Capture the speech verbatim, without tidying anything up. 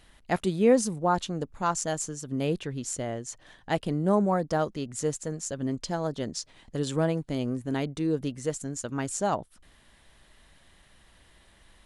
After years of watching the processes of nature, he says, I can no more doubt the existence of an intelligence that is running things than I do of the existence of myself.